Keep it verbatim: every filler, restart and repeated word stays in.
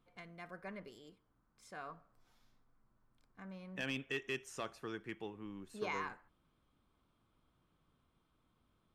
and never gonna be. So, I mean, I mean, it, it sucks for the people who sort yeah. of